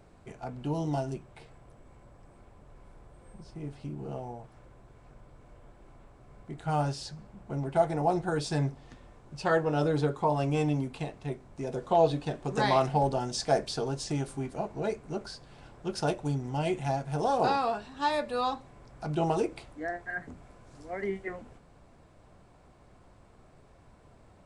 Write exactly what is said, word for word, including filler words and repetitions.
Okay, Abdul Malik. Let's see if he will. Because when we're talking to one person, it's hard when others are calling in and you can't take the other calls. You can't put them right on hold on Skype. So let's see if we've. Oh wait, looks looks like we might have. Hello. Oh, hi, Abdul. Abdul Malik. Yeah. How are you?